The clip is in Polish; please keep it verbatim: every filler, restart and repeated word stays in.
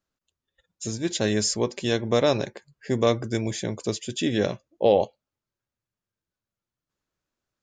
"Zazwyczaj jest słodki jak baranek, chyba gdy mu się kto sprzeciwia, o!"